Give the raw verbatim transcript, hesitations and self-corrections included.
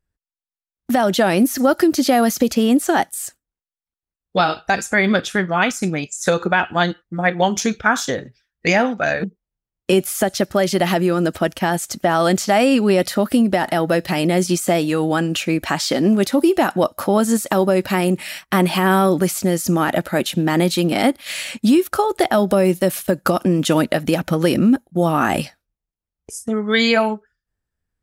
Val Jones, welcome to J O S P T Insights. Well, thanks very much for inviting me to talk about my, my one true passion, the elbow. It's such a pleasure to have you on the podcast, Val. And today we are talking about elbow pain. As you say, your one true passion. We're talking about what causes elbow pain and how listeners might approach managing it. You've called the elbow the forgotten joint of the upper limb. Why? It's the real